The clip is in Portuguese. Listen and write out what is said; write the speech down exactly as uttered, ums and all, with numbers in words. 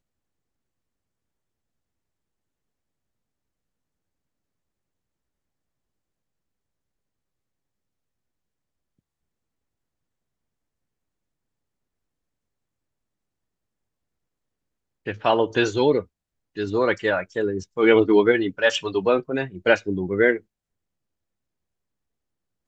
Você fala o Tesouro. Tesouro, que é aqueles programas do governo, empréstimo do banco, né? Empréstimo do governo.